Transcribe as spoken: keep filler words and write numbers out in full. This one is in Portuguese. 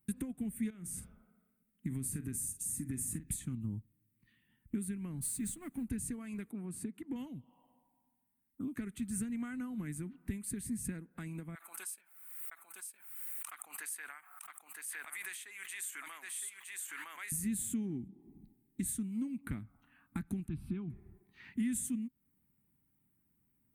depositou confiança e você se decepcionou. Meus irmãos, se isso não aconteceu ainda com você, que bom. Eu não quero te desanimar não, mas eu tenho que ser sincero, ainda vai acontecer. Acontecer. Acontecerá, acontecerá. A vida é cheia disso, irmãos. A vida é cheia disso, irmãos. Mas isso, isso nunca aconteceu. Isso